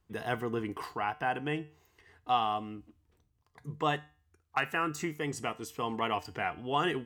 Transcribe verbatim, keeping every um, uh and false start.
the ever-living crap out of me. Um, but I found two things about this film right off the bat. One, it